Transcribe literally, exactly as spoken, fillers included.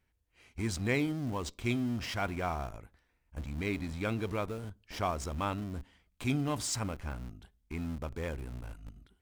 His name was King Shahryar, and he made his younger brother, Shah Zaman, king of Samarkand in Barbarian land.